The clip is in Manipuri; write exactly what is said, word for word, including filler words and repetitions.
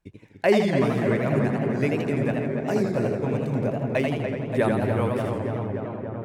ꯑꯩꯒꯤ ꯃꯍꯩꯔꯣꯏ ꯑꯃꯅ ꯂꯤꯡꯛꯏꯟꯗ ꯑꯩ ꯄꯜꯂꯛꯄ ꯃꯇꯨꯡꯗ ꯑꯩ ꯌꯥꯝꯅ ꯍꯔꯥꯎꯈꯤ꯫